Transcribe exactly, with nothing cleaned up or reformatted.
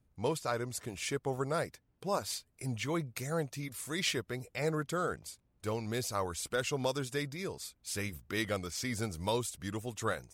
Most items can ship overnight. Plus, enjoy guaranteed free shipping and returns. Don't miss our special Mother's Day deals. Save big on the season's most beautiful trends.